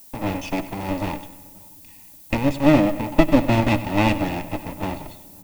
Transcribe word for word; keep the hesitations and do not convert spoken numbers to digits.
and shape from the result. In this way, you can quickly build up a wide variety of proposals.